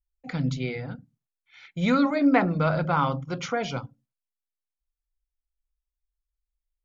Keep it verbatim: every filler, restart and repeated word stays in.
second year, you'll remember about the treasure.